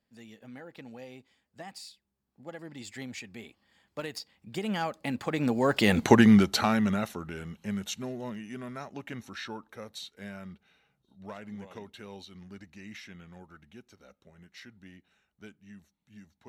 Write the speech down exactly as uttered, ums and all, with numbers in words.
The American way, that's what everybody's dream should be. But it's getting out and putting the work in. Putting the time and effort in. And it's no longer, you know, not looking for shortcuts and riding the coattails in litigation in order to get to that point. It should be that you've you've put